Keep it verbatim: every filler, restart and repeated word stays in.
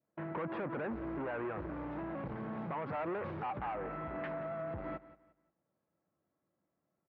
Coche, tren y avión. Vamos a darle a ave.